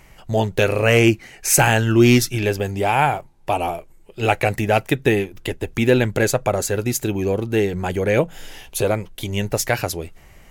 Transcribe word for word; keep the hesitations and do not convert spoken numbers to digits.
Monterrey, San Luis, y les vendía para la cantidad que te, que te pide la empresa para ser distribuidor de mayoreo, pues eran quinientas cajas, güey.